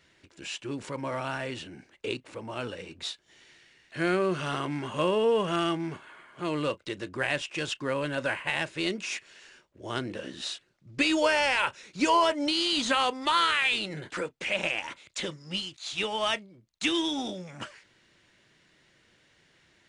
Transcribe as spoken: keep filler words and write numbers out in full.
the stew from our eyes and ache from our legs. Ho hum, ho hum. Oh, look, did the grass just grow another half inch? Wonders. Beware! Your knees are mine! Prepare to meet your doom!